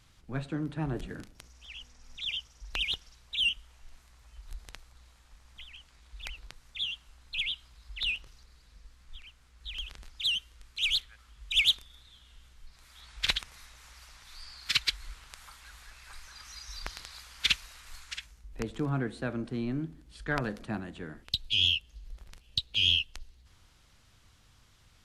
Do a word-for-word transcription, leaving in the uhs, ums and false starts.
Western tanager. Page two hundred seventeen, scarlet tanager.